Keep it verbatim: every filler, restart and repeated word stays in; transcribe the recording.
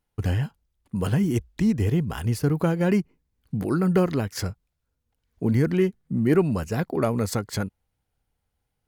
उदय, मलाई यति धेरै मानिसहरूका अगाडि बोल्न डर लाग्छ। उनीहरूले मेरो मजाक उडाउन सक्छन्।